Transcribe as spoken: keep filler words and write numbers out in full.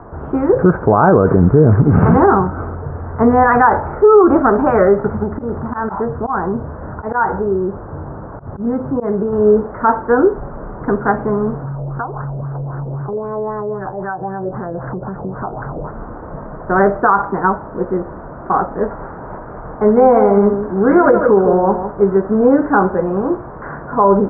shoes. They're fly looking too. I know. And then I got two different pairs because I couldn't have just one. I got the U T M B Custom compression pouch. And then I got another pair of compression pouch. So I have socks now, which is positive. And then, really, really cool, cool is this new company called